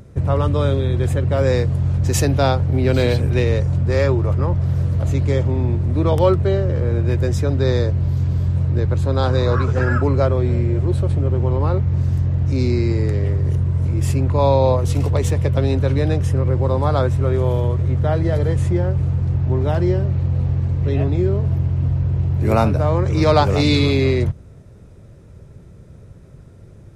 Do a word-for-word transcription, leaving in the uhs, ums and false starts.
Está hablando de, de cerca de sesenta millones de, de euros, ¿no? Así que es un duro golpe, eh, detención de, de personas de origen búlgaro y ruso, si no recuerdo mal, y, y cinco, cinco países que también intervienen, si no recuerdo mal, a ver si lo digo, Italia, Grecia, Bulgaria, Reino Unido y Holanda. Y Holanda. Y